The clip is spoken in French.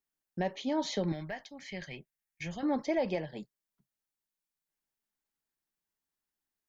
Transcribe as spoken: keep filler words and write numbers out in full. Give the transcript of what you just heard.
M'appuyant sur mon bâton ferré, je remontai la galerie.